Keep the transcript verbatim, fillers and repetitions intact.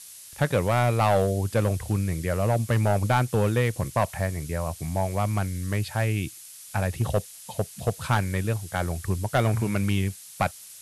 ถ้าเกิดว่าเราจะลงทุนอย่างเดียวแล้วเราไปมองด้านตัวเลขผลตอบแทนอย่างเดียวอะผมมองว่ามันไม่ใช่อะไรที่ครบครบครบครันในเรื่องของการลงทุนเพราะการลงทุนมันมีปัจ